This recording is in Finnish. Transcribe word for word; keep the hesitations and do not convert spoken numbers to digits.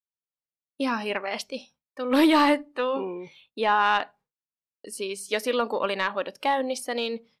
ihan hirveästi tullut jaettua. Mm. Ja siis jo silloin, kun oli nämä hoidot käynnissä, niin